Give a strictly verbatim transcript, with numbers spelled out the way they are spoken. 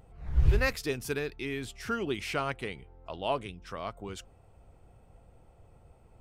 The next incident is truly shocking. A logging truck was